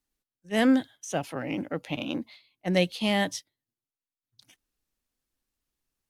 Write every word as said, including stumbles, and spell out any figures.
them suffering or pain, and they can't